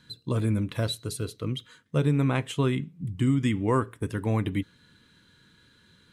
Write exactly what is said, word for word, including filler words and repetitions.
letting them test the systems, letting them actually do the work that they're going to be